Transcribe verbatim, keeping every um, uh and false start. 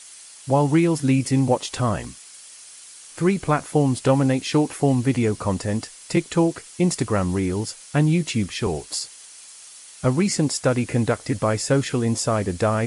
while Reels leads in watch time. Three platforms dominate short-form video content: TikTok, Instagram Reels, and YouTube Shorts. A recent study conducted by Social Insider D I